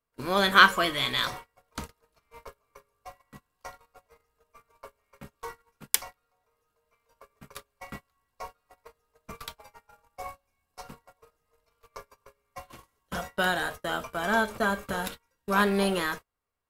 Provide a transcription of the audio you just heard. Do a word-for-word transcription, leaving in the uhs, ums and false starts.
More than halfway there now. Running out.